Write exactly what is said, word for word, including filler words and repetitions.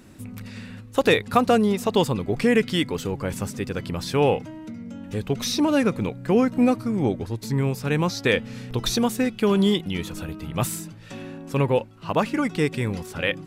さて簡単に佐藤さんのご経歴ご紹介させていただきましょう。え徳島大学の教育学部をご卒業されまして、徳島生協に入社されています。その後幅広い経験をされ、